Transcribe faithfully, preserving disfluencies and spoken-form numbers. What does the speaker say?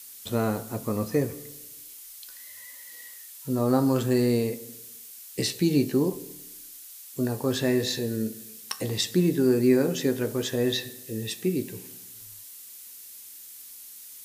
da a conocer. Cuando hablamos de espíritu, una cosa es el, el espíritu de Dios y otra cosa es el espíritu.